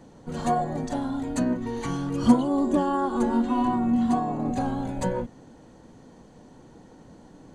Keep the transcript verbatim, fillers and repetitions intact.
Hold on, hold on, hold on.